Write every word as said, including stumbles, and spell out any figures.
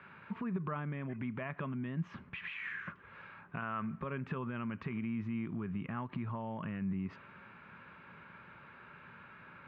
Hopefully the Brine Man will be back on the mints. Um, but until then, I'm going to take it easy with the alcohol and the